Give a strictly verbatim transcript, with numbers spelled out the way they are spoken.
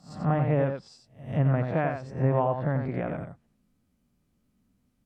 my hips, and my chest, they've all turned together.